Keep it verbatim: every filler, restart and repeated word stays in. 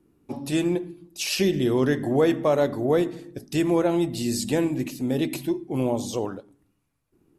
Tšili, Urugway, Paragway d timura i d-yezgan deg Temrikt n Unẓul.